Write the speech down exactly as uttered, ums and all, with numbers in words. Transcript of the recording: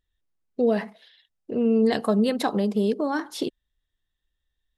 Ui, ừm, lại còn nghiêm trọng đến thế cơ á chị.